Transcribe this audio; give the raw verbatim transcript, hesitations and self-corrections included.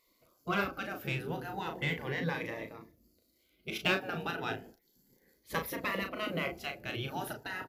और आपका जो फेसबुक है वो अपडेट होने लग जाएगा। स्टेप नंबर वन, सबसे पहले अपना नेट चेक करिए। हो सकता है